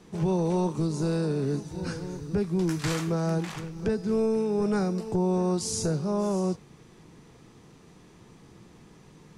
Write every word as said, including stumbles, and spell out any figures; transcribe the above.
بغضت بگو به من بدونم قصه ها